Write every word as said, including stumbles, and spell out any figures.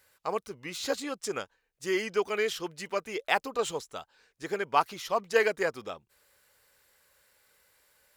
আমার তো বিশ্বাসই হচ্ছে না যে এই দোকানে সবজিপাতি এতটা সস্তা, যেখানে বাকি সব জায়গাতে এত দাম!